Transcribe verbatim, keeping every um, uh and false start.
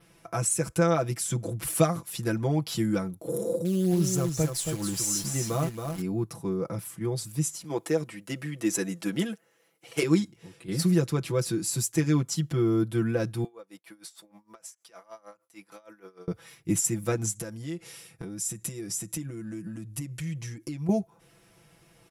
un certain avec ce groupe phare finalement qui a eu un gros impact sur le cinéma et autres euh, influences vestimentaires du début des années deux mille. Et oui, Ok. souviens-toi, tu vois, ce, ce stéréotype euh, de l'ado avec euh, son mascara intégral euh, et ses Vans damier, euh, c'était, c'était le, le- le début du emo.